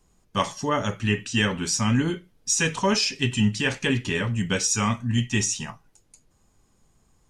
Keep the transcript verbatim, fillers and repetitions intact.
Parfois appelée pierre de Saint-Leu, cette roche est une pierre calcaire du bassin lutétien.